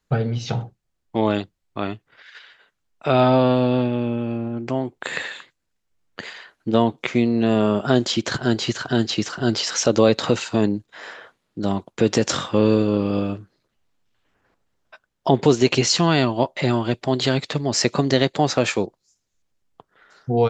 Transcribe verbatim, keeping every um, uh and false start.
par émission. Ouais, ouais. Euh, donc, donc une, euh, un titre, un titre, un titre, un titre, ça doit être fun. Donc peut-être euh, on pose des questions et on, et on répond directement. C'est comme des réponses à chaud.